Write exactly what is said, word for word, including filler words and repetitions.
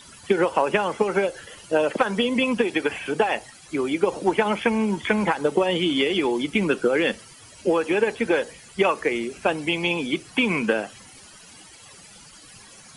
就是好像说是，呃，范冰冰对这个时代有一个互相生生产的关系，也有一定的责任。我觉得这个要给范冰冰一定的